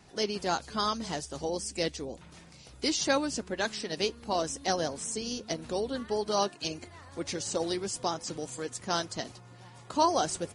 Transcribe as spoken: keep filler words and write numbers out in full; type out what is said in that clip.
lady dot com has the whole schedule. This show is a production of Eight Paws, L L C and Golden Bulldog, Incorporated, which are solely responsible for its content. Call us with